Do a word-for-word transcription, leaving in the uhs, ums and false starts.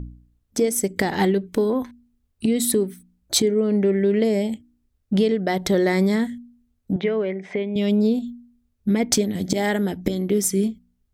Jessica Alupo, Yusuf Chirundu Lule, Gilbert Olanya, Joel Senyonyi, Martin Ojar Mapendusi,